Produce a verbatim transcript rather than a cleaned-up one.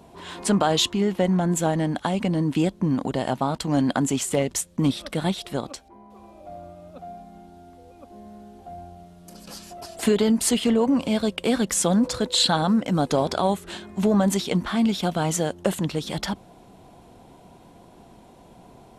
Zum Beispiel, wenn man seinen eigenen Werten oder Erwartungen an sich selbst nicht gerecht wird. Für den Psychologen Erik Erikson tritt Scham immer dort auf, wo man sich in peinlicher Weise öffentlich ertappt.